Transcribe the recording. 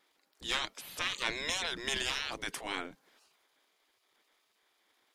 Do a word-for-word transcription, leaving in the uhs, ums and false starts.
Il y a cent à mille milliards d'étoiles.